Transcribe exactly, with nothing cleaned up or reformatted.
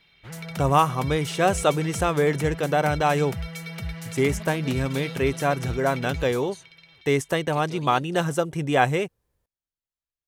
तव्हां हमेशह सभिनी सां वेढ़-झेढ़ कंदा रहंदा आहियो। जेसिताईं ॾींहं में टे चारि झॻिड़ा न कयो, तेसिताईं तव्हां जी मानी न हज़म थींदी आहे।